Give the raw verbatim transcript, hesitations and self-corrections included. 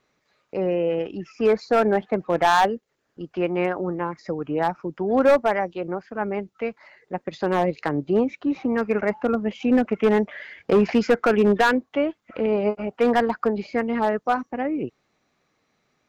Eh, y si eso no es temporal y tiene una seguridad futuro para que no solamente las personas del Kandinsky, sino que el resto de los vecinos que tienen edificios colindantes eh, tengan las condiciones adecuadas para vivir.